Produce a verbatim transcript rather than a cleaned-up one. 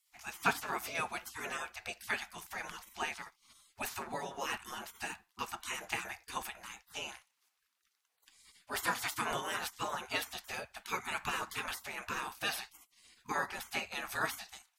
The Such the Review would turn out to be critical three months later with the worldwide onset of the pandemic COVID nineteen. Researchers from the Linus Pauling Institute, Department of Biochemistry and Biophysics, Oregon State University,